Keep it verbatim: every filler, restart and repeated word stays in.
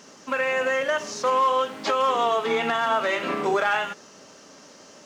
Hombre de las ocho bienaventuranzas.